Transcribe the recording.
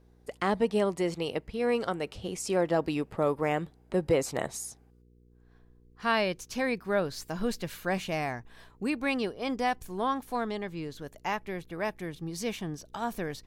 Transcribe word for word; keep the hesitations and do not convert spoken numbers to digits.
Abigail Disney appearing on the K C R W program, The Business. Hi, it's Terry Gross, the host of Fresh Air. We bring you in-depth, long-form interviews with actors, directors, musicians, authors,